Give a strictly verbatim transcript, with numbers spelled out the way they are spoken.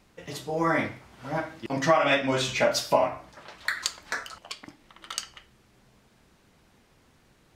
It's boring, right? I'm trying to make moisture traps fun.